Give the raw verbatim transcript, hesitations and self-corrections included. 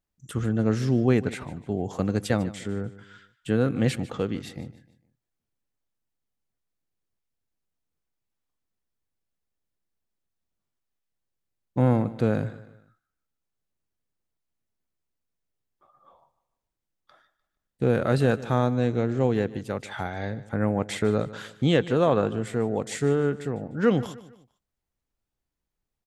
就是那个入味的程度和那个酱汁，觉得没什么可比性。嗯，对，对，而且它那个肉也比较柴，反正我吃的，你也知道的，就是我吃这种任何